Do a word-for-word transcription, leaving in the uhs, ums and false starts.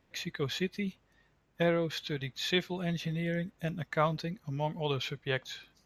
Mexico City, Arrow studied civil engineering and accounting among other subjects.